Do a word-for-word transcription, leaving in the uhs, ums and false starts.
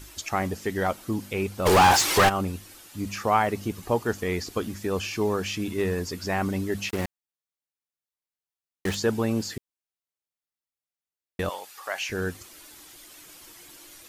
trying to figure out who ate the last brownie. You try to keep a poker face, but you feel sure she is examining your chin. Your siblings who feel pressured.